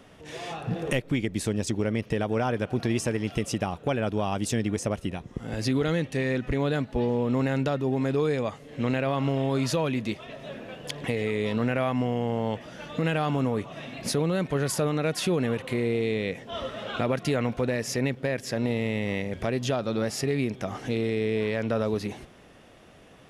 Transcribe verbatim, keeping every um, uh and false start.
È qui che bisogna sicuramente lavorare dal punto di vista dell'intensità. Qual è la tua visione di questa partita? Eh, sicuramente il primo tempo non è andato come doveva, non eravamo i soliti e non eravamo, non eravamo noi. Il secondo tempo c'è stata una reazione perché la partita non poteva essere né persa né pareggiata, doveva essere vinta e è andata così.